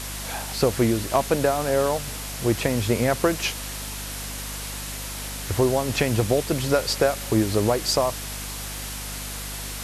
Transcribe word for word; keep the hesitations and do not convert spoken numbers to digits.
So if we use the up and down arrow, we change the amperage. If we want to change the voltage of that step, we use the right soft